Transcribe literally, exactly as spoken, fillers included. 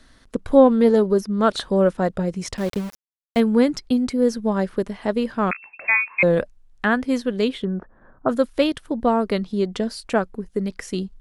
The poor miller was much horrified by these tidings, and went in to his wife with a heavy heart, her and his relations, of the fateful bargain he had just struck with the nixie.